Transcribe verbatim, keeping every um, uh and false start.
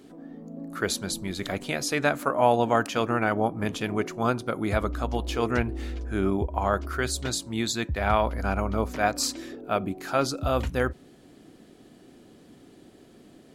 Christmas music. I can't say that for all of our children. I won't mention which ones, but we have a couple children who are Christmas musiced out, and I don't know if that's uh, because of their